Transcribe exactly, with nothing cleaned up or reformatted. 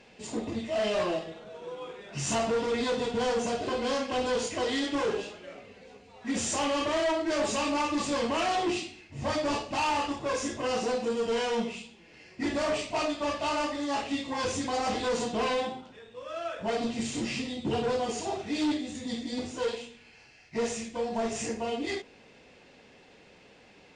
Explica a ela que sabedoria de Deus é tremenda, meus queridos. E Salomão, meus amados irmãos, foi dotado com esse presente de Deus. E Deus pode dotar alguém aqui com esse maravilhoso dom. Quando que surgirem problemas horríveis e difíceis, esse dom vai ser banido.